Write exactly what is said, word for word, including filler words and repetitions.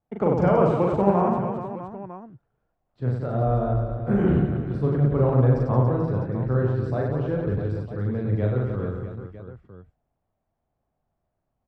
Nico, tell us what's going on. What's going on? Just, uh, just looking to put on a men's conference and encourage discipleship and just bring men together for